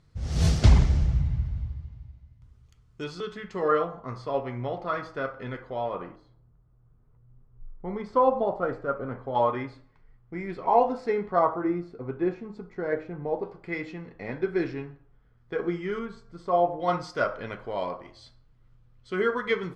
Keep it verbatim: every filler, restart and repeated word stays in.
This is a tutorial on solving multi-step inequalities. When we solve multi-step inequalities, we use all the same properties of addition, subtraction, multiplication, and division that we use to solve one-step inequalities. So here we're given